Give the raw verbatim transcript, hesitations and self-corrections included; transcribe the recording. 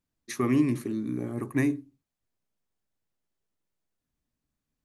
تشواميني في الركنية.